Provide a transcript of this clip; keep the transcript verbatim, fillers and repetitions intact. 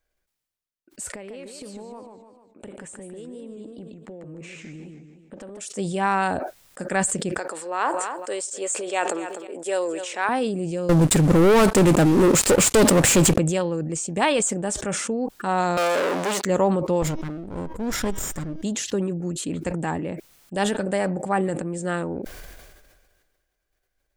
Скорее всего, прикосновениями и помощью. Потому что я как раз-таки как Влад, то есть если я там делаю чай или делаю бутерброд, или там ну, что-то вообще типа делаю для себя, я всегда спрошу, а, будет ли Рома тоже там кушать, там, пить что-нибудь или так далее. Даже когда я буквально там, не знаю...